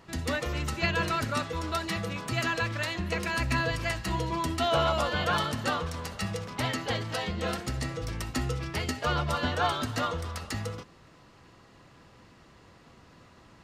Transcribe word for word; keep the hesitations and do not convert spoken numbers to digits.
No existiera lo rotundo ni existiera la creencia, cada cabeza es un mundo. Todopoderoso es el Señor, el Todopoderoso.